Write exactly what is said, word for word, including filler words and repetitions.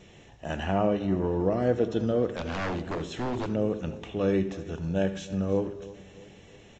and how you arrive at the note and how you go through the note and play to the next note.